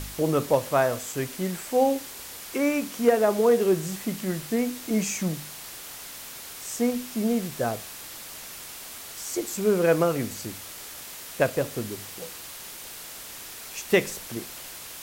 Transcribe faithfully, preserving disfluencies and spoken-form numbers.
pour ne pas faire ce qu'il faut et qui, à la moindre difficulté, échoue. C'est inévitable. Si tu veux vraiment réussir ta perte de poids, je t'explique.